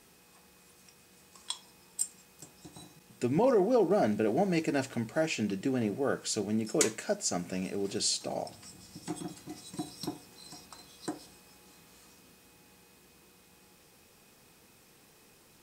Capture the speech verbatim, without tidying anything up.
The motor will run, but it won't make enough compression to do any work, so when you go to cut something, it will just stall.